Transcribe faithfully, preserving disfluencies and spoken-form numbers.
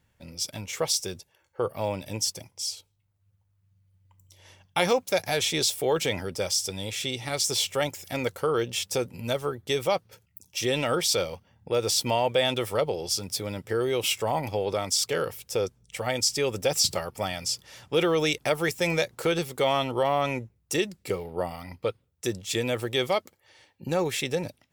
and trusted her own instincts. I hope that as she is forging her destiny, she has the strength and the courage to never give up. Jyn Erso led a small band of rebels into an Imperial stronghold on Scarif to try and steal the Death Star plans. Literally everything that could have gone wrong did go wrong, but did Jyn ever give up? No, she didn't.